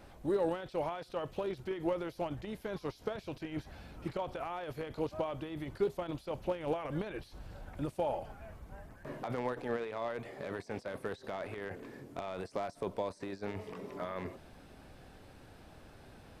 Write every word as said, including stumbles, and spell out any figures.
Rio Rancho High star plays big, whether it's on defense or special teams. He caught the eye of head coach Bob Davie and could find himself playing a lot of minutes in the fall. I've been working really hard ever since I first got here uh, this last football season. Um,